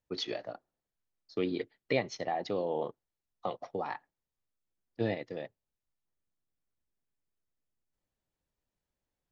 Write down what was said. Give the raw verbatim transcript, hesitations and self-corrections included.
不觉得，所以练起来就很快。对对